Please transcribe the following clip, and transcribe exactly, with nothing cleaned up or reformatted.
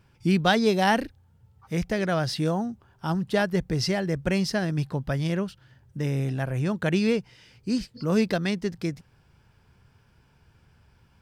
Y va a llegar esta grabación a un chat especial de prensa de mis compañeros de la región Caribe y lógicamente que